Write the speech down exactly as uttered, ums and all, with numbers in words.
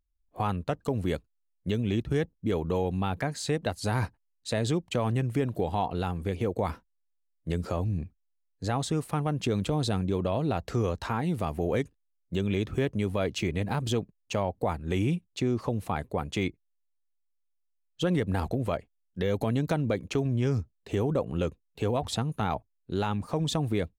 Hoàn tất công việc, những lý thuyết, biểu đồ mà các sếp đặt ra sẽ giúp cho nhân viên của họ làm việc hiệu quả. Nhưng không, giáo sư Phan Văn Trường cho rằng điều đó là thừa thãi và vô ích. Những lý thuyết như vậy chỉ nên áp dụng cho quản lý chứ không phải quản trị. Doanh nghiệp nào cũng vậy, đều có những căn bệnh chung như thiếu động lực, thiếu óc sáng tạo, làm không xong việc,